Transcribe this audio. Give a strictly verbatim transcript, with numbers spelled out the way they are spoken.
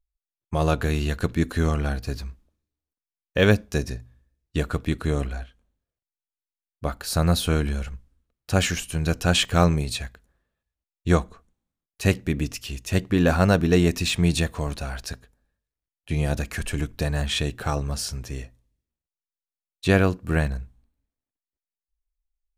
Malaga'yı yakıp yıkıyorlar dedim. Evet dedi, yakıp yıkıyorlar. Bak sana söylüyorum, taş üstünde taş kalmayacak. Yok, tek bir bitki, tek bir lahana bile yetişmeyecek orada artık. Dünyada kötülük denen şey kalmasın diye. Gerald Brennan.